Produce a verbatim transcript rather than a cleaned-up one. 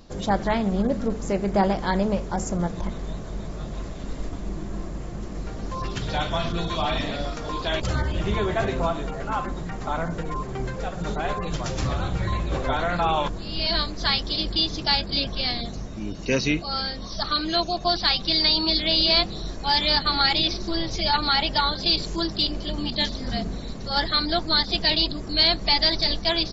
छात्राएं नियमित रूप से विद्यालय आने में असमर्थ हैं। चार पांच लोग जो आए हैं ठीक है बेटा दिखवा देते हैं ना, आप कारण के लिए आपने बताया कि नहीं कारण आओ। ये हम साइकिल की शिकायत लेके आए हैं। कैसी? और हम लोगों को साइकिल नहीं मिल रही है और हमारे स्कूल से हमारे गांव से स्कूल तीन किलोमीटर दूर है और हम लोग वहाँ से कड़ी धूप में पैदल चलकर